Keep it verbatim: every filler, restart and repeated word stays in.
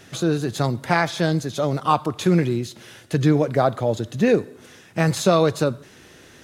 its own passions, its own opportunities to do what God calls it to do. And so it's a